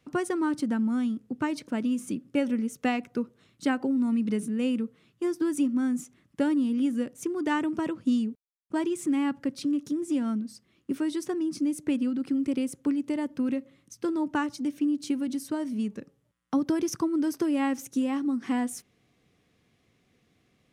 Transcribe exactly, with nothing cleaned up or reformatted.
Após a morte da mãe, o pai de Clarice, Pedro Lispector, já com um nome brasileiro, e as duas irmãs, Tânia e Elisa, se mudaram para o Rio. Clarice, na época, tinha quinze anos, e foi justamente nesse período que o interesse por literatura se tornou parte definitiva de sua vida. Autores como Dostoiévski e Hermann Hesse